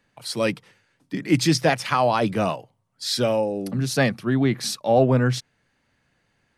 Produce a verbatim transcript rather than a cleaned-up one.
Like, dude, it's just that's how I go. So I'm just saying, three weeks, all winners.